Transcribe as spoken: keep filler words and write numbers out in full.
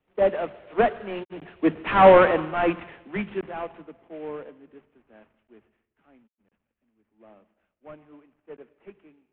instead of threatening with power and might, reaches out to the poor and the dispossessed with kindness and with love. One who, instead of taking